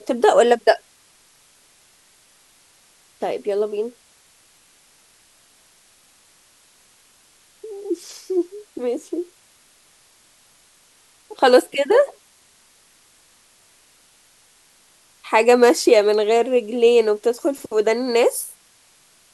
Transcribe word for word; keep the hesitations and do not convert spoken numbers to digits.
تبدأ ولا أبدأ؟ طيب يلا بينا. ماشي. خلاص كده. حاجة ماشية من غير رجلين وبتدخل في ودان الناس.